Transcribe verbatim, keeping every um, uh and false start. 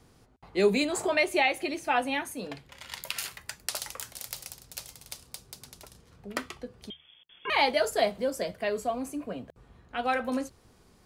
Eu vi nos comerciais que eles fazem assim. Puta que... É, deu certo, deu certo. Caiu só uns cinquenta. Agora vamos...